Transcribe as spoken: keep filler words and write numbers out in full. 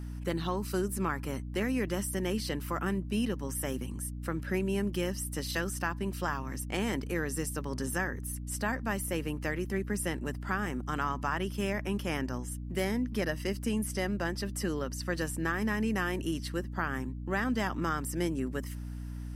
then Whole Foods Market. They're your destination for unbeatable savings. From premium gifts to show-stopping flowers and irresistible desserts. Start by saving thirty-three percent with Prime on all body care and candles. Then get a fifteen-stem bunch of tulips for just nine ninety-nine each with Prime. Round out Mom's menu with